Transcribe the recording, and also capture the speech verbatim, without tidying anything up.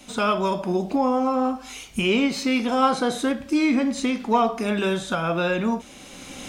savoir pourquoi, et c'est grâce à ce petit je ne sais quoi qu'elles le savent nous.